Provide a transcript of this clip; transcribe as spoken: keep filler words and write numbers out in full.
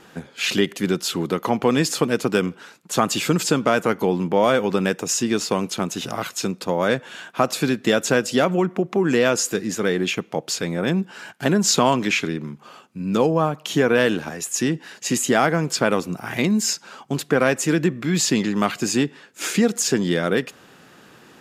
schlägt wieder zu. Der Komponist von etwa dem zwanzig fünfzehn Beitrag Golden Boy oder netter Siegersong zwanzig achtzehn Toy hat für die derzeit ja wohl populärste israelische Popsängerin einen Song geschrieben. Noah Kirel heißt sie. Sie ist Jahrgang zweitausendeins und bereits ihre Debütsingle machte sie vierzehnjährig.